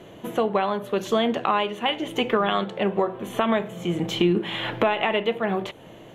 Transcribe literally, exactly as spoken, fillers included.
so well in Switzerland, I decided to stick around and work the summer of season two, but at a different hotel.